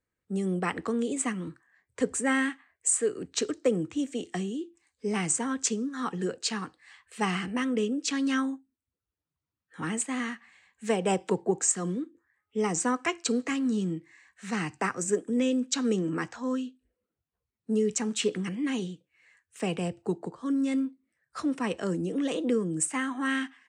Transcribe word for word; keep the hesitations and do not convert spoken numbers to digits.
Nhưng bạn có nghĩ rằng thực ra sự trữ tình thi vị ấy là do chính họ lựa chọn và mang đến cho nhau? Hóa ra, vẻ đẹp của cuộc sống là do cách chúng ta nhìn và tạo dựng nên cho mình mà thôi. Như trong truyện ngắn này, vẻ đẹp của cuộc hôn nhân không phải ở những lễ đường xa hoa